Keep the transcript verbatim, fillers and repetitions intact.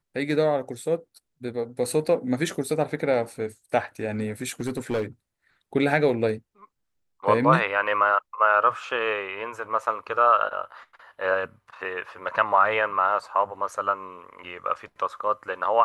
هيجي يدور على كورسات بب- ببساطة. مفيش كورسات على فكرة في في تحت، يعني مفيش كورسات اوفلاين، كل حاجة اونلاين. والله فاهمني؟ يعني ما ما يعرفش ينزل مثلا كده آه، في في مكان معين مع اصحابه مثلا، يبقى فيه تاسكات، لان هو